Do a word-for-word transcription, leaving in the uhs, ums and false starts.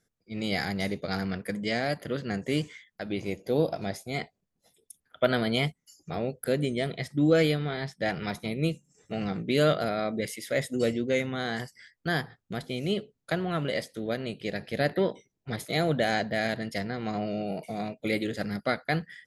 ini ya nyari pengalaman kerja, terus nanti habis itu masnya apa namanya mau ke jenjang S dua ya mas, dan masnya ini mau ngambil uh, beasiswa S dua juga ya mas. Nah masnya ini kan mau ngambil S dua nih, kira-kira tuh masnya udah ada rencana mau uh, kuliah jurusan apa kan?